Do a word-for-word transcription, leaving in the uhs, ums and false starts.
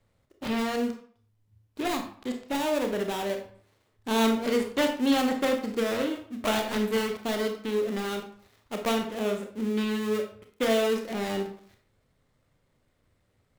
And yeah, just chat a little bit about it. Um, it is just me on the show today, but I'm very excited to announce a bunch of new shows and